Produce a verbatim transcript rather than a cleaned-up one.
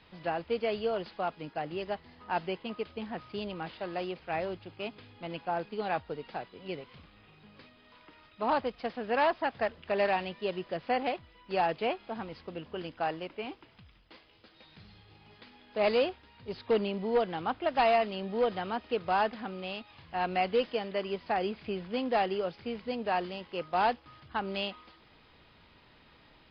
डालते जाइए और इसको आप निकालिएगा। आप देखें कितने हसीन माशाल्लाह ये फ्राई हो चुके हैं। मैं निकालती हूँ और आपको दिखाती हूँ। ये देखें बहुत अच्छा सा जरा सा कलर आने की अभी कसर है, ये आ जाए तो हम इसको बिल्कुल निकाल लेते हैं। पहले इसको नींबू और नमक लगाया, नींबू और नमक के बाद हमने आ, मैदे के अंदर ये सारी सीजनिंग डाली और सीजनिंग डालने के बाद हमने